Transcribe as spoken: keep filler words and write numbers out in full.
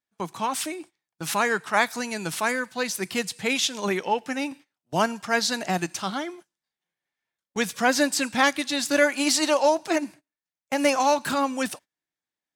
of coffee, the fire crackling in the fireplace, the kids patiently opening one present at a time with presents and packages that are easy to open. And they all come with